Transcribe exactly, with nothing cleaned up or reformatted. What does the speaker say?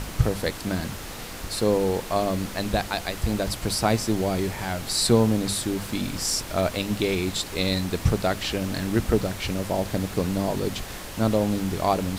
perfect man. So, um, and that I, I think that's precisely why you have so many Sufis uh, engaged in the production and reproduction of alchemical knowledge, not only in the Ottoman